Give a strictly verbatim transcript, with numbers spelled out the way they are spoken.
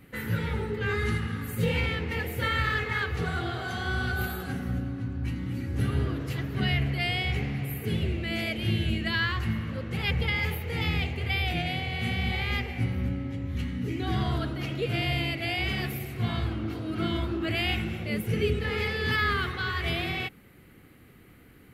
Escrito en